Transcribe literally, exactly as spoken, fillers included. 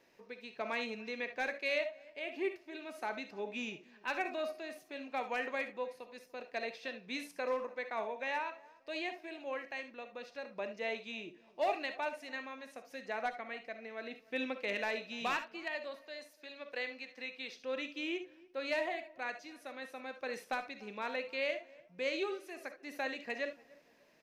रुपए की कमाई हिंदी में करके एक हिट फिल्म साबित होगी। अगर दोस्तों इस फिल्म का वर्ल्ड वाइड बॉक्स ऑफिस पर कलेक्शन बीस करोड़ रुपए का हो गया तो ये फिल्म ऑल टाइम ब्लॉकबस्टर बन जाएगी और नेपाल सिनेमा में सबसे ज्यादा कमाई करने वाली फिल्म कहलाएगी। बात की जाए दोस्तों इस फिल्म प्रेम गीत थ्री की स्टोरी की तो यह एक प्राचीन समय समय पर स्थापित हिमालय के बेयुल से शक्तिशाली खजल